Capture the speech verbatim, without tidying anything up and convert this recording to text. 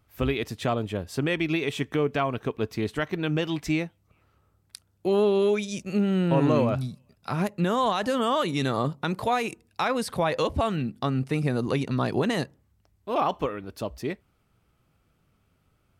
for Lita to challenge her. So maybe Lita should go down a couple of tiers. Do you reckon the middle tier? Oh, mm, or lower? I no, I don't know. You know, I'm quite. I was quite up on on thinking that Lita might win it. Oh, I'll put her in the top tier.